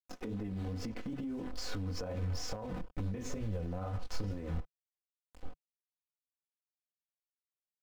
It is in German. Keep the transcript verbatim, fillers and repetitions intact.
in dem Musikvideo zu seinem Song Missing Your Love zu sehen.